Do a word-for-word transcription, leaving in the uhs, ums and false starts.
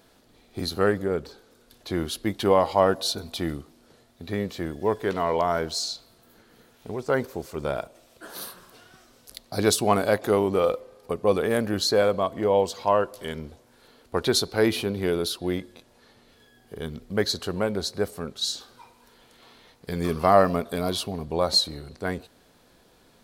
He's very good to speak to our hearts and to continue to work in our lives. And we're thankful for that. I just want to echo the what Brother Andrew said about you all's heart and participation here this week. It makes a tremendous difference in the environment, and I just want to bless you and thank you.